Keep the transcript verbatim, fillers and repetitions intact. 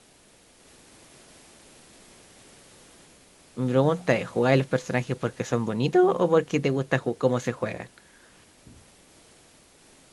Mi pregunta es, ¿jugáis los personajes porque son bonitos o porque te gusta ju- cómo se juegan?